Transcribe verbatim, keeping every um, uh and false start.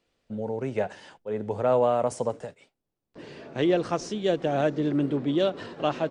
المرورية. وليد بهراوة رصد التالي. هي الخاصية تاع هذه المندوبية راح